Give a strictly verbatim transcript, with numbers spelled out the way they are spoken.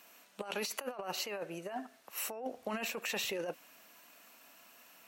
La resta de la seva vida fou una successió de